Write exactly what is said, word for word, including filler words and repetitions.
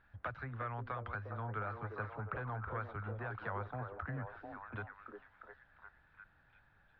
Patrick Valentin, président de l'association Plein Emploi Solidaire qui recense plus de